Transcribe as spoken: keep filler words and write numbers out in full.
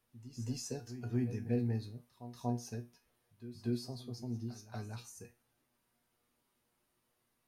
dix-sept rue des Belles Maisons, trente-sept, deux cent soixante-dix à Larçay